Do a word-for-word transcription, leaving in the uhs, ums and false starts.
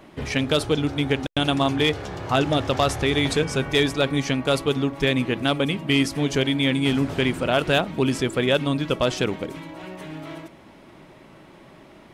શંકાસ્પદ લૂંટની ઘટનાના મામલે હાલમાં તપાસ થઈ રહી છે। સત્યાવીસ લાખની શંકાસ્પદ લૂંટ થયાની ઘટના બની। બે ઇસમો છરીની અણીએ લૂંટ કરી ફરાર થયા। પોલીસે ફરિયાદ નોંધી તપાસ શરૂ કરી।